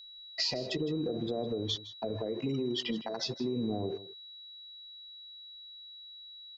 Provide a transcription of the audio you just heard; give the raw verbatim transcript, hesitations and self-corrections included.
Saturable absorbers are widely used in classically mode.